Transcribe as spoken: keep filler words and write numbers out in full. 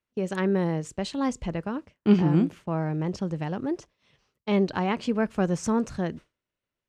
Yes, I'm a specialized pedagogue mm-hmm. um, for mental development. And I actually work for the Centre